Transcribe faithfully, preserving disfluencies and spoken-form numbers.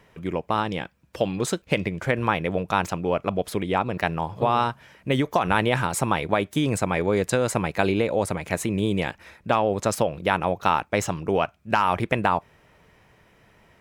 ยูโรปาเนี่ยผมรู้สึกเห็นถึงเทรนด์ใหม่ในวงการสำรวจระบบสุริยะเหมือนกันเนาะว่าในยุคก่อนหน้านี้หาสมัยไวกิ้งสมัย Voyager สมัย Galileo สมัย Cassini เนี่ยเราจะส่งยานอวกาศไปสำรวจดาวที่เป็นดาว